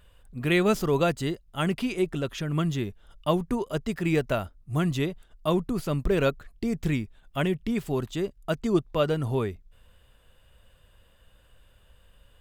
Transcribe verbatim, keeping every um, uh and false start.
Graves रोगाचे आणखी एक लक्षण म्हणजे अवटुअतिक्रियता म्हणजे अवटु संप्रेरक टी थ्री आणि टी फोरचे अतिउत्पादन होय.